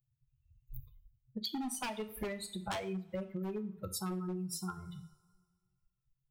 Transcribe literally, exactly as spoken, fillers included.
But he decided first to buy his bakery and put some money aside.